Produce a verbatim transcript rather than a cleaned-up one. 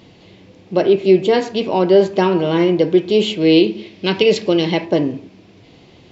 But if you just give orders down the line the British way, nothing's going to happen.